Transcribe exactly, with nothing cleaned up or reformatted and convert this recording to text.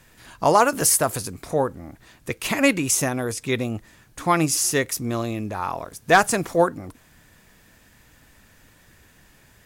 A lot of this stuff is important. The Kennedy Center is getting twenty-six million dollars. That's important.